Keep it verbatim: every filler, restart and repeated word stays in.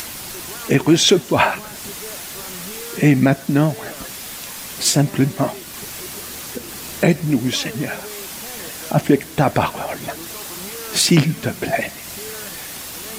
et recevoir. Et maintenant, simplement, aide-nous, Seigneur, avec ta parole, s'il te plaît.